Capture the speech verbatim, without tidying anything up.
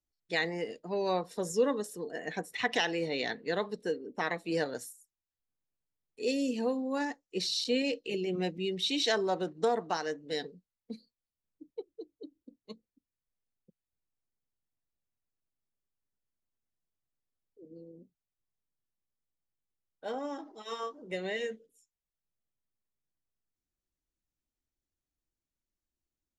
يعني هو فزورة بس هتضحكي عليها، يعني يا رب ت- تعرفيها بس. ايه هو الشيء اللي ما بيمشيش الا بالضرب على دماغه؟ مم. اه اه جماد.